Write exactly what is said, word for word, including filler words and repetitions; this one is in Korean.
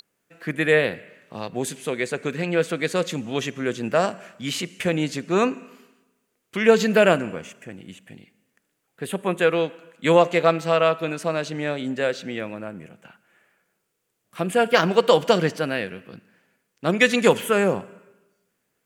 그들의 모습 속에서, 그 행렬 속에서 지금 무엇이 불려진다? 이 시편이 지금 불려진다라는 거예요. 시편이, 이 시편이. 그래서 첫 번째로 여호와께 감사하라. 그는 선하시며 인자하심이 영원하미로다. 감사할 게 아무것도 없다 그랬잖아요, 여러분. 남겨진 게 없어요.